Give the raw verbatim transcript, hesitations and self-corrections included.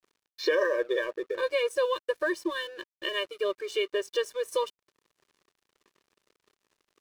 Sure, I'd be happy to. Okay, so what, the first one, and I think you'll appreciate this, just with social